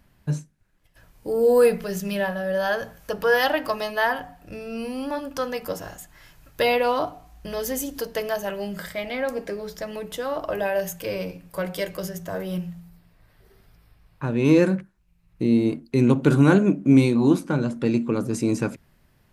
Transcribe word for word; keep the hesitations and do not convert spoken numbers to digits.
Pues, Uy, pues mira, la verdad, te podría recomendar un montón de cosas, pero no sé si tú tengas algún género que te guste mucho o la verdad es que cualquier cosa está bien. a ver, eh, en lo personal me gustan las películas de ciencia ficción.